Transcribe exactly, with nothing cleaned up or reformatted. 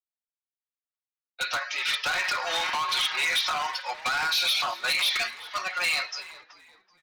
Het activiteitenoanbod is gearsteld op basis fan winsken fan de kliënten.